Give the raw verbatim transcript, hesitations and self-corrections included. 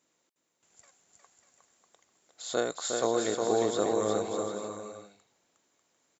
секс с олей бузовой